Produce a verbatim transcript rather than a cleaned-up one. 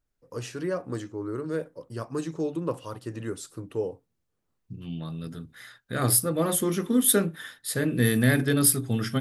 Aşırı yapmacık oluyorum ve yapmacık olduğum da fark ediliyor. Sıkıntı o. Hmm, anladım. Ya aslında bana soracak olursan sen e, nerede nasıl konuşma